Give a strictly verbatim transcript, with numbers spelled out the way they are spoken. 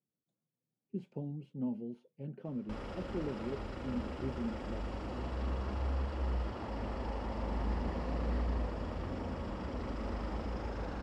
His poems, novels, and comedies are full of wit and intriguing plot.